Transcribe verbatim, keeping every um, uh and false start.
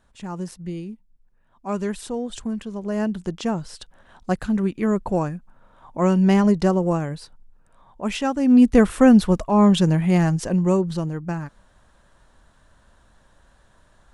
shall this be? Are their souls to enter the land of the just, like hungry Iroquois, or unmanly Delawares? Or shall they meet their friends with arms in their hands and robes on their back?